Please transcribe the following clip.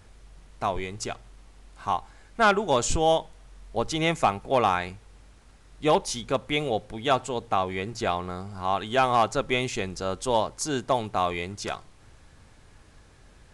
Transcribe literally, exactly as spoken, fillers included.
倒圆角。好，那如果说我今天反过来，有几个边我不要做倒圆角呢？好，一样哈、哦，这边选择做自动倒圆角。